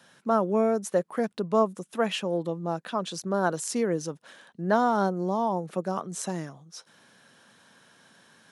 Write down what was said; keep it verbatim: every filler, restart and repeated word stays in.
My words, there crept above the threshold of my conscious mind a series of nine long forgotten sounds.